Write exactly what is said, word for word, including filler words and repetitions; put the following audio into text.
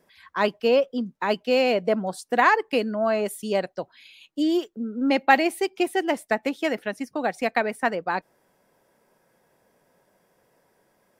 hay que, hay que demostrar que no es cierto. Y me parece que esa es la estrategia de Francisco García Cabeza de Vaca.